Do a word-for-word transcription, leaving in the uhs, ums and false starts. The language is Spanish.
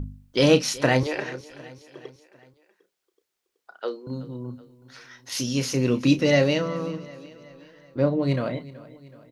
Extraño. Uh, sí, ese grupito era medio medio como que no, ¿eh?